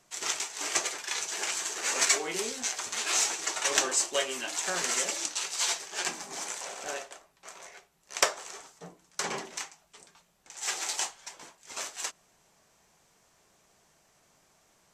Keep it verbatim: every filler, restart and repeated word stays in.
avoiding over-explaining that term again. Uh,